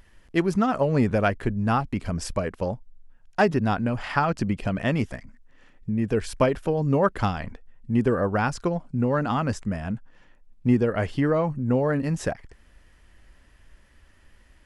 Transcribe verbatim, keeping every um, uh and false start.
It was not only that I could not become spiteful, I did not know how to become anything, neither spiteful nor kind, neither a rascal nor an honest man, neither a hero nor an insect.